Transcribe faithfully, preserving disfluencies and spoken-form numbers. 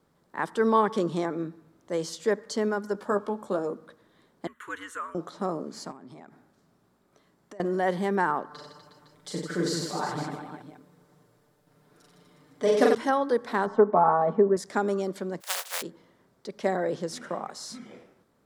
After mocking him, they stripped him of the purple cloak and put his own clothes on him, then led him out to crucify him. They compelled a passerby who was coming in from the country to carry his cross.